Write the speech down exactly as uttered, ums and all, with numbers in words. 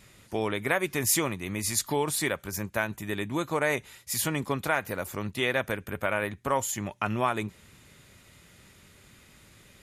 Dopo le gravi tensioni dei mesi scorsi, i rappresentanti delle due Coree si sono incontrati alla frontiera per preparare il prossimo annuale incontro